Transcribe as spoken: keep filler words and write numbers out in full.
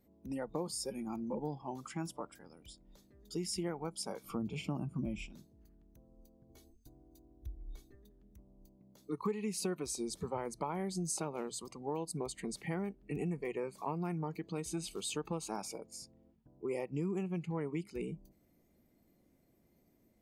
and they are both sitting on mobile home transport trailers. Please see our website for additional information. Liquidity Services provides buyers and sellers with the world's most transparent and innovative online marketplaces for surplus assets. We add new inventory weekly,